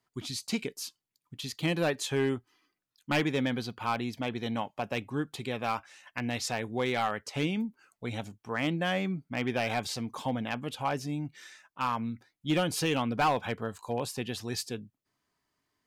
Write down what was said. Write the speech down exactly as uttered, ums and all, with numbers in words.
which is tickets, which is candidates who maybe they're members of parties, maybe they're not, but they group together and they say, we are a team, we have a brand name, maybe they have some common advertising. Um, you don't see it on the ballot paper, of course, they're just listed